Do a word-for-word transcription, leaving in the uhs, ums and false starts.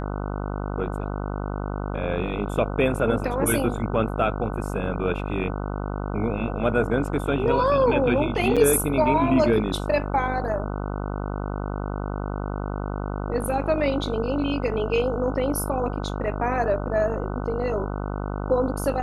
Pois é. É, a gente só pensa nessas Então, coisas assim, enquanto está acontecendo. Acho que um- uma das grandes questões de relacionamento não, hoje não em tem dia é que ninguém escola liga que te nisso. prepara. Exatamente, ninguém liga, ninguém, não tem escola que te prepara para, entendeu? Quando que você vai